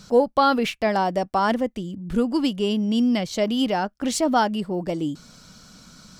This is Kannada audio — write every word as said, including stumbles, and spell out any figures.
ಕೋಪಾವಿಷ್ಟಳಾದ ಪಾರ್ವತಿ ಭೃಗುವಿಗೆ ನಿನ್ನ ಶರೀರ ಕೃಶವಾಗಿ ಹೋಗಲಿ.